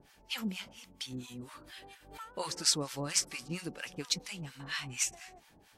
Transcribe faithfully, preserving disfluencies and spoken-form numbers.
Eu me arrepio. Ouço sua voz pedindo para que eu te tenha mais.